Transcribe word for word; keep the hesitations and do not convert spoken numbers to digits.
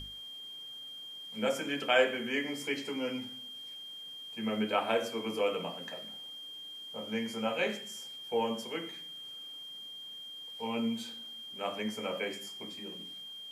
Und das sind die drei Bewegungsrichtungen, die man mit der Halswirbelsäule machen kann. Nach links und nach rechts, vor und zurück und nach links und nach rechts rotieren.